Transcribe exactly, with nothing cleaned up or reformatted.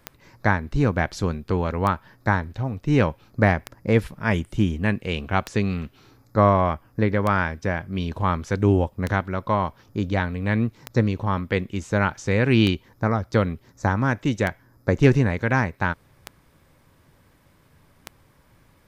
การเที่ยวแบบส่วนตัวหรือว่าการท่องเที่ยวแบบ เอฟ ไอ ที นั่นเองครับซึ่งก็เรียกได้ว่าจะมีความสะดวกนะครับแล้วก็อีกอย่างหนึ่งนั้นจะมีความเป็นอิสระเสรีตลอดจนสามารถที่จะไปเที่ยวที่ไหนก็ได้ตาม